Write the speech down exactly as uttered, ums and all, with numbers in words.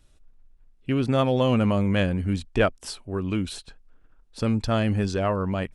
He was not alone among men whose depths were loosed. Sometime his hour might